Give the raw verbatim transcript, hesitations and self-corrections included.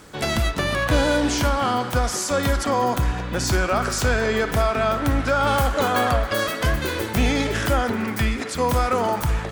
امشب دستای تو مثل رقصه یه پرنده میخندی تو برام